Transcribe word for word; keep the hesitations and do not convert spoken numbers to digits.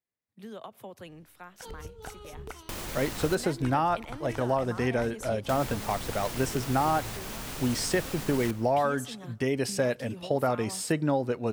Right, so this is not like a lot of the data uh, Jonathan talks about. This is not, we sifted through a large data set and pulled out a signal that was